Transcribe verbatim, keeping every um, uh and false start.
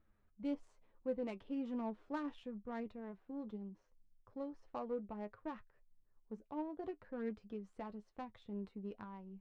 this with an occasional flash of brighter effulgence, close followed by a crack, was all that occurred to give satisfaction to the eye.